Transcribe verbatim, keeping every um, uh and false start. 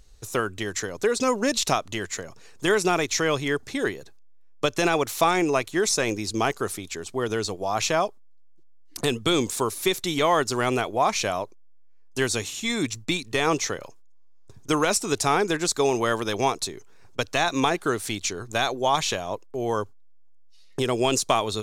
the third deer trail. There's no ridgetop deer trail. There is not a trail here, period. But then I would find, like you're saying, these micro features where there's a washout, and boom, for fifty yards around that washout, there's a huge beat down trail. The rest of the time, they're just going wherever they want to. But that micro feature, that washout, or, you know, one spot was